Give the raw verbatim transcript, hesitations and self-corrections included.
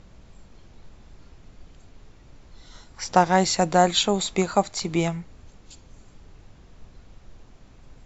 старайся дальше успехов тебе